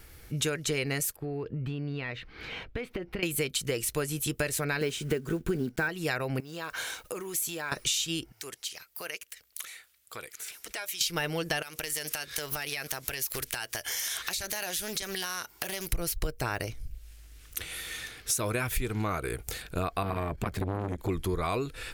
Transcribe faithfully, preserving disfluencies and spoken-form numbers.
George Enescu din Iași. Peste treizeci de expoziții personale și de grup în Italia, România, Rusia și Turcia. Corect? Corect. Putea fi și mai mult, dar am prezentat varianta prescurtată. Așadar, ajungem la reîmprospătare sau reafirmare a patrimoniului cultural